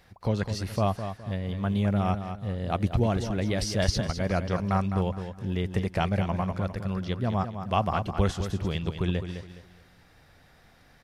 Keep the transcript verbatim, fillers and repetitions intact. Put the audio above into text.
cosa che si fa eh, in maniera eh, abituale sulla I S S, magari aggiornando le telecamere man mano che la tecnologia va avanti, oppure sostituendo quelle